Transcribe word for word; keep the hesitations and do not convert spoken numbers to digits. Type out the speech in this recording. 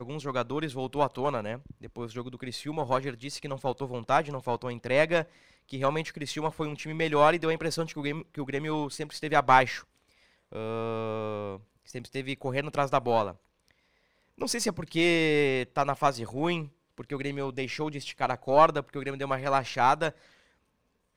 alguns jogadores voltou à tona, né? Depois do jogo do Criciúma, o Roger disse que não faltou vontade, não faltou entrega, que realmente o Criciúma foi um time melhor e deu a impressão de que o Grêmio, que o Grêmio sempre esteve abaixo. Uh, sempre esteve correndo atrás da bola. Não sei se é porque tá na fase ruim, porque o Grêmio deixou de esticar a corda, porque o Grêmio deu uma relaxada.